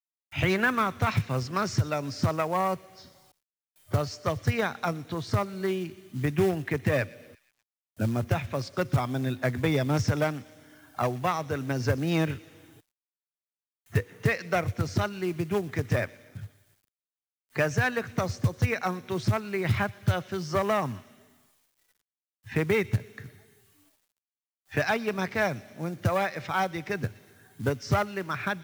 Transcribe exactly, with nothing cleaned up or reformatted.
حينما تحفظ مثلا صلوات تستطيع أن تصلي بدون كتاب. لما تحفظ قطع من الأجبية مثلا أو بعض المزامير تقدر تصلي بدون كتاب. كذلك تستطيع أن تصلي حتى في الظلام في بيتك في أي مكان وانت واقف عادي كده بتصلي، ما حد